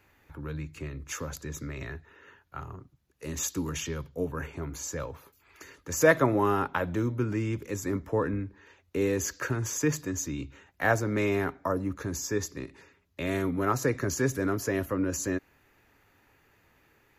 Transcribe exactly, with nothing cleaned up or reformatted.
I really can trust this man um, in stewardship over himself. The second one I do believe is important is consistency. As a man, are you consistent? And when I say consistent, I'm saying from the sense